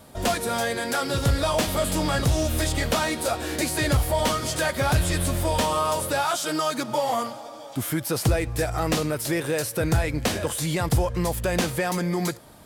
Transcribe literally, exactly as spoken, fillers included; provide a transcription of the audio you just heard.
Heute einen anderen Lauf, hörst du meinen Ruf, ich geh weiter. Ich seh nach vorn, stärker als je zuvor, aus der Asche neu geboren. Du fühlst das Leid der anderen, als wäre es dein eigen. Doch sie antworten auf deine Wärme nur mit